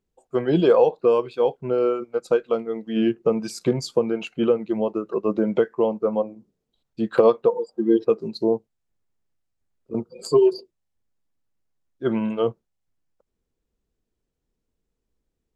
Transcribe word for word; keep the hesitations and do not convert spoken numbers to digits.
Familie auch, da habe ich auch eine, eine Zeit lang irgendwie dann die Skins von den Spielern gemoddet oder den Background, wenn man die Charakter ausgewählt hat und so. Dann so eben, ne?